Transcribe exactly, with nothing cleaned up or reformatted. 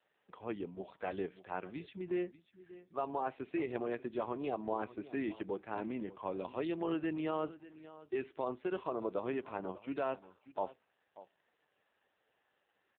های مختلف ترویج میده و مؤسسه حمایت جهانی هم مؤسسه‌ای که با تأمین کالاهای مورد نیاز اسپانسر خانواده‌های پناهجو در آفریقا